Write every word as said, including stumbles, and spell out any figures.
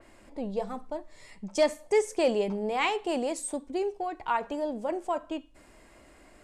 तो यहाँ पर जस्टिस के लिए, न्याय के लिए सुप्रीम कोर्ट आर्टिकल एक सौ बयालीस